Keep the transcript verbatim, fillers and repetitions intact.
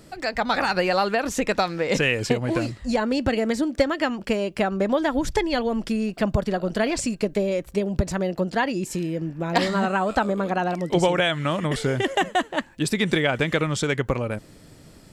Que, que m'agrada, i a l'Albert sí que també. Sí, sí, home, i tant. Ui, i a mi, perquè a més és un tema que, que, que em ve molt de gust tenir algú amb qui que em porti la contrària, sí que té, té un pensament contrari, i si m'agrada una raó també m'agradarà moltíssim. Ho veurem, no? No ho sé. Jo estic intrigat, eh? Encara no sé de què parlarem.